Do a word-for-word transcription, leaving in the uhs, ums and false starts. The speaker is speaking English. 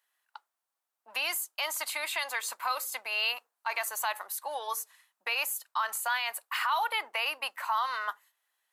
these institutions are supposed to be, I guess aside from schools, based on science. How did they become